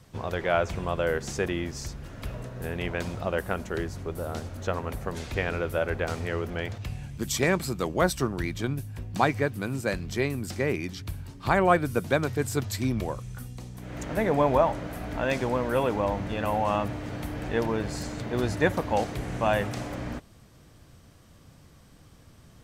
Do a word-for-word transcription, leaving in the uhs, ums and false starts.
Other guys from other cities and even other countries, with a gentleman from Canada that are down here with me. The champs of the Western region, Mike Edmonds and James Gage, highlighted the benefits of teamwork. I think it went well. I think it went really well. You know, um, it was it was difficult by